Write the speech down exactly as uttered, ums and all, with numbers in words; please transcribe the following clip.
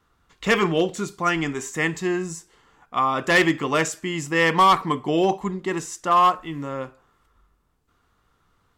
Kevin Walters playing in the centres. Uh, David Gillespie's there. Mark McGaw couldn't get a start in the